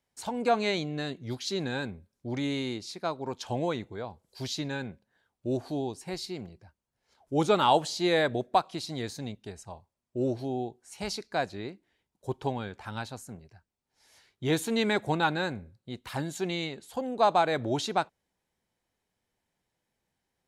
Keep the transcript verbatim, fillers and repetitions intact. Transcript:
성경에 있는 육시는 우리 시각으로 정오이고요. 구시는 오후 세 시입니다. 오전 아홉 시에 못 박히신 예수님께서 오후 세 시까지 고통을 당하셨습니다. 예수님의 고난은 이 단순히 손과 발의 못이 박힌